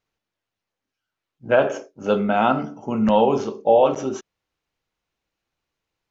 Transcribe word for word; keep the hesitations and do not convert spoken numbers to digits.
That's the man who knows all the